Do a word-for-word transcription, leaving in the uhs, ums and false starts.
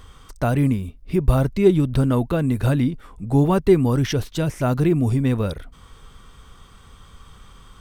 तारिणी ही भारतीय युद्धनौका निघाली गोवा ते मॉरिशसच्या सागरी मोहिमेवर.